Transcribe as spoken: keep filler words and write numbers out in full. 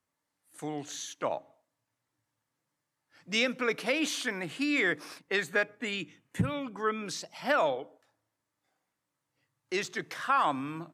Full stop. The implication here is that the pilgrim's help is to come